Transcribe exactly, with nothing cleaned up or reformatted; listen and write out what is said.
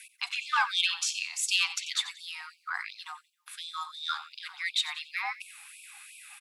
if people are wanting to stay in touch with you or, you know, follow along on your journey, where